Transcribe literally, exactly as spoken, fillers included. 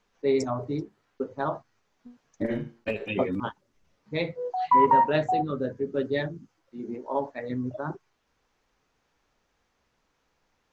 stay healthy, good health, and good mind. Okay. May the blessing of the Triple Gem be with all Kayamita.